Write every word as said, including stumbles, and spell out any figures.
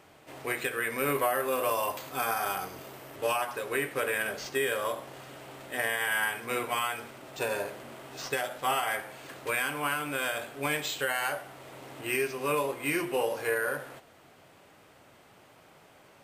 we could remove our little um, block that we put in of steel and move on to step five. We unwound the winch strap, use a little U-bolt here,